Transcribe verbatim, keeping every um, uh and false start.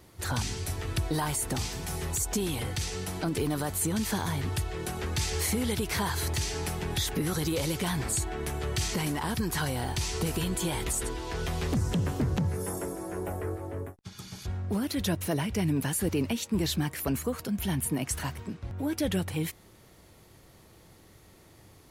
Leistung, Stil und Innovation vereint. Fühle die Kraft, spüre die Eleganz. Dein Abenteuer beginnt jetzt. Waterdrop verleiht deinem Wasser den echten Geschmack von Frucht- und Pflanzenextrakten. Waterdrop hilft